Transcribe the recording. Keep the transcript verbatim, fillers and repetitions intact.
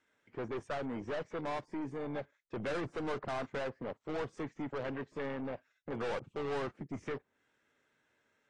because they signed the exact same offseason to very similar contracts. You know, four sixty for Hendrickson, going to go at four fifty-six